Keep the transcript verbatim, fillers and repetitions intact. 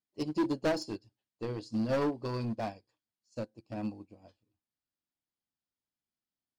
"Into the desert, there is no going back," said the camel driver.